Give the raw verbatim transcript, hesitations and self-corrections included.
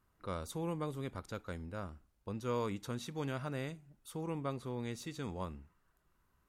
그러니까 소울음방송의 박 작가입니다. 먼저 이천십오 년 한 해 소울음방송의 시즌 일